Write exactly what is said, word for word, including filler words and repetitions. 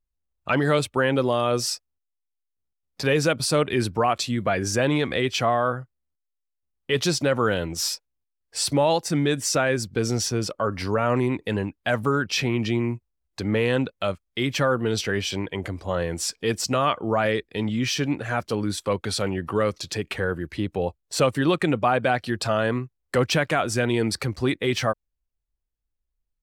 I'm your host, Brandon Laws. Today's episode is brought to you by Xenium H R. It just never ends. Small to mid-sized businesses are drowning in an ever-changing demand of H R administration and compliance. It's not right, and you shouldn't have to lose focus on your growth to take care of your people. So if you're looking to buy back your time, go check out Xenium's complete H R